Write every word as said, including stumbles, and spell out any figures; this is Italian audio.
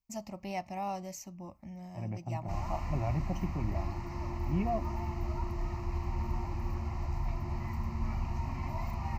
Zatropea, però adesso boh, eh, Sarebbe vediamo un fantastico. po'. Allora, ricapitoliamo. Io